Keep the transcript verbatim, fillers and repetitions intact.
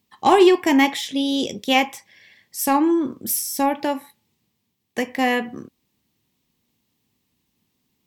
Or you can actually get some sort of like a